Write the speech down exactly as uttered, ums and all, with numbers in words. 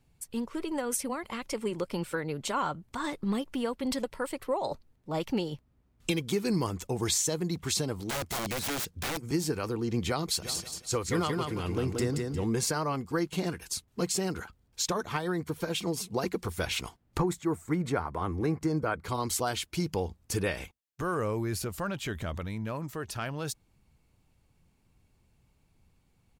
including those who aren't actively looking for a new job, but might be open to the perfect role, like me. In a given month, over seventy percent of LinkedIn users don't visit other leading job sites. So if you're not looking on LinkedIn, you'll miss out on great candidates, like Sandra. Start hiring professionals like a professional. Post your free job on linkedin.com slash people today. Burrow is a furniture company known for timeless...